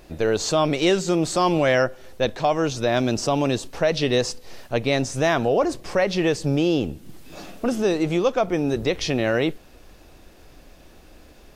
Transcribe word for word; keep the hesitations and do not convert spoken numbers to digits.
There is some ism somewhere that covers them, and someone is prejudiced against them. Well, what does prejudice mean? What is the, if you look up in the dictionary,